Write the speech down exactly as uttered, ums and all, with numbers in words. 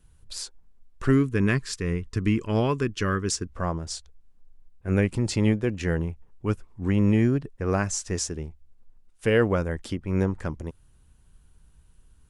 proved the next day to be all that Jarvis had promised, and they continued their journey with renewed elasticity, fair weather keeping them company.